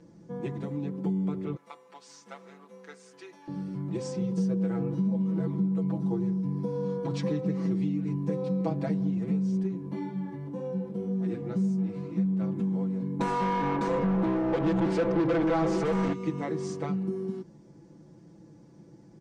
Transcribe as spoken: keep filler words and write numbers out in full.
Někdo mě popadl a postavil ke zdi, měsíc se dral oknem do pokoje. Počkejte chvíli, teď padají hvězdy a jedna z nich je ta moje. Od někud se mi vrhá slepý kytarista,